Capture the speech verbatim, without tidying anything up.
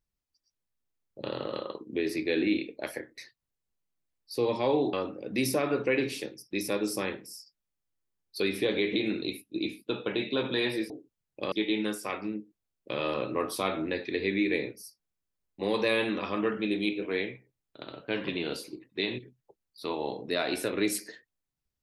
uh, basically affect. So how, uh, these are the predictions, these are the signs. So if you are getting, if, if the particular place is uh, getting a sudden, uh, not sudden, actually heavy rains, more than one hundred millimeter rain uh, continuously, then so there is a risk